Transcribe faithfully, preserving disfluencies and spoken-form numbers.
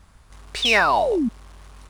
票